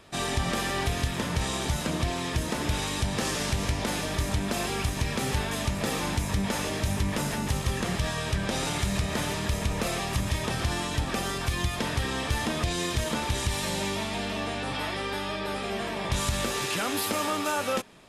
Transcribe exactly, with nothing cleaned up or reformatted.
Comes from a mother